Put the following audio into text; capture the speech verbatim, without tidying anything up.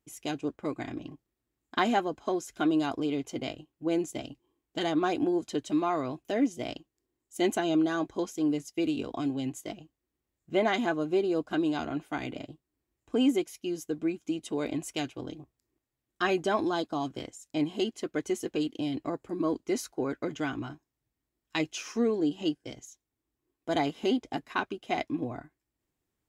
scheduled programming. I have a post coming out later today, Wednesday, that I might move to tomorrow, Thursday, since I am now posting this video on Wednesday. Then I have a video coming out on Friday. Please excuse the brief detour in scheduling. I don't like all this and hate to participate in or promote discord or drama. I truly hate this, but I hate a copycat more.